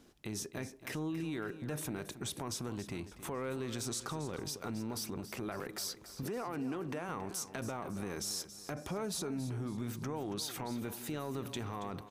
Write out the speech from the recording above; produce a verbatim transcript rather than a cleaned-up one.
is a clear, definite responsibility for religious scholars and Muslim clerics. There are no doubts about this. A person who withdraws from the field of jihad